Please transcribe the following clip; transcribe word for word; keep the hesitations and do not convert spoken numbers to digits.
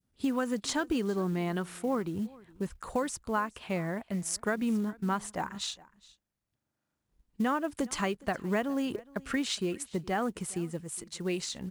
He was a chubby little man of forty, with coarse black hair and scrubby m- mustache. Not of the type that readily appreciates the delicacies of a situation,